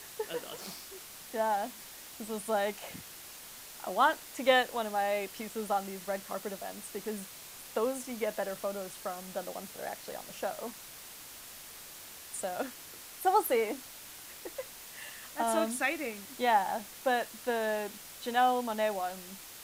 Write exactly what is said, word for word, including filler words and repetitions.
That was awesome. Yeah, this was like, I want to get one of my pieces on these red carpet events because those you get better photos from than the ones that are actually on the show. So, so we'll see. That's um, so exciting. Yeah, but the Janelle Monáe one